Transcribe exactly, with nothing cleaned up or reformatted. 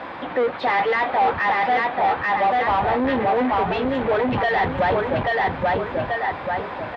To charlatan, charlatan, our government, political advisor, political advisor.